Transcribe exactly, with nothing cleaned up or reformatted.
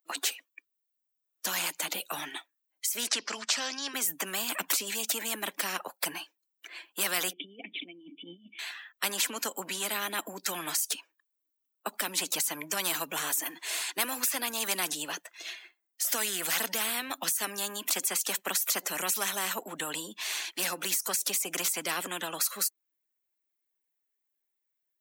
oči. To je tedy on. Svítí průčelními zdmi a přívětivě mrká okny. Je veliký a členitý, aniž mu to ubírá na útulnosti. Okamžitě jsem do něho blázen. Nemohu se na něj vynadívat. Stojí v hrdém osamění při cestě vprostřed rozlehlého údolí. V jeho blízkosti si kdysi dávno dalo schůzku.